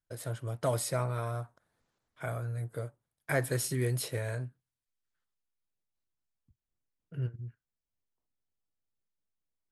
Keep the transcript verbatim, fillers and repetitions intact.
呃像什么《稻香》啊，还有那个《爱在西元前》。嗯